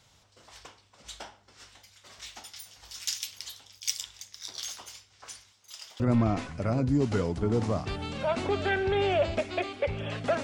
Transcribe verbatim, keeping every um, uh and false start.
Programa Radio Beograda dva. Kako da ne?